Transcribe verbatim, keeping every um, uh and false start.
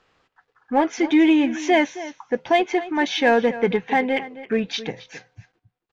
Once a duty exists, the plaintiff must show that the defendant breached it.